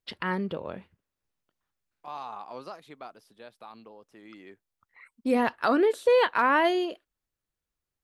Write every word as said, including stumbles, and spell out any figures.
Andor. Ah, I was actually about to suggest Andor to you. Yeah, honestly, I